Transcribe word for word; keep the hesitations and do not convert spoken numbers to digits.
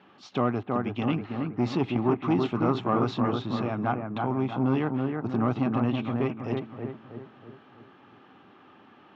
start at the beginning. Lisa, if you would please, for those of our listeners who say I'm not totally familiar with the Northampton Education